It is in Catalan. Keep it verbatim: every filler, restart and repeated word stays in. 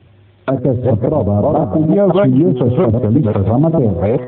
Aquesta prova ràpida s'utilitza especialistes amateurs